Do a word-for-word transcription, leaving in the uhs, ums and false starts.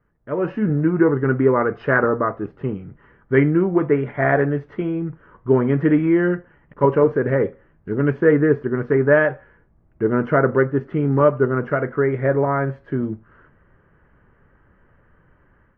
L S U knew there was going to be a lot of chatter about this team. They knew what they had in this team going into the year. Coach O said, hey, they're going to say this, they're going to say that. They're going to try to break this team up. They're going to try to create headlines to